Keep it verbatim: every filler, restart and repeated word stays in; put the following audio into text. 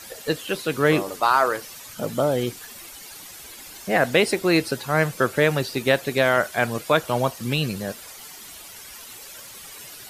It's just a great coronavirus. Oh boy. Yeah, basically it's a time for families to get together and reflect on what the meaning is.